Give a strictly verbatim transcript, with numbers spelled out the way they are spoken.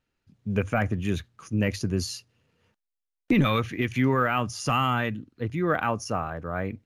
the fact that just next to this, you know, if if you were outside, if you were outside, right,